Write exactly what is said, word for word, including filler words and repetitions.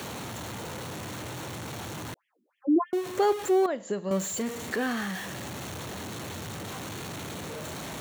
Попользовался ка.